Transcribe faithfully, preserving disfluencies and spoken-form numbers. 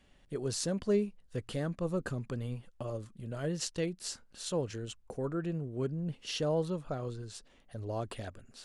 It was simply the camp of a company of United States soldiers quartered in wooden shells of houses and log cabins.